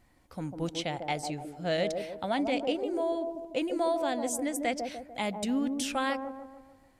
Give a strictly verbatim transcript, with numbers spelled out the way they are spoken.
kombucha, as you've heard. I wonder any more, any more of our listeners that uh, do try